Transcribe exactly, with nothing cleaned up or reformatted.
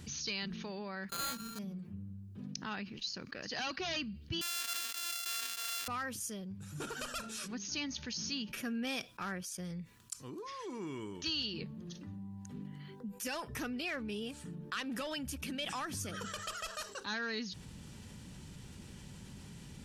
stand for? Barson. Oh, you're so good. Okay, B. Barson. What stands for C? Commit arson. Ooh. D. Don't come near me. I'm going to commit arson. I raised